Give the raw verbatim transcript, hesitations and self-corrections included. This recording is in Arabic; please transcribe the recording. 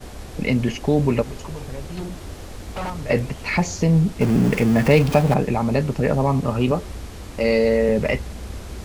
الاندوسكوب واللابروسكوب والحاجات دي، طبعا بقت بتحسن النتائج بتاعت العمليات بطريقه طبعا رهيبه. آه، بقت